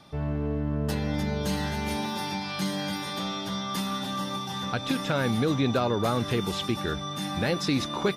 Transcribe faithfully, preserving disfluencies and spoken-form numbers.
A two-time million-dollar roundtable speaker, Nancy's quick